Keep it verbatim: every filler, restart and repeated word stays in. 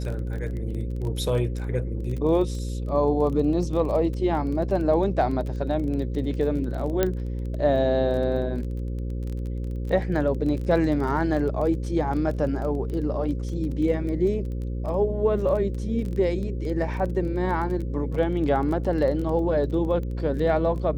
مثلا حاجات من دي، ويب سايت، حاجات من دي. بص، هو بالنسبة للاي تي عامة، لو انت عامة خلينا بنبتدي كده من الاول. آه احنا لو بنتكلم عن الاي تي عامة او الاي تي بيعمل ايه، هو الاي تي بعيد الى حد ما عن البروجرامينج عامة، لان هو يا دوبك ليه علاقة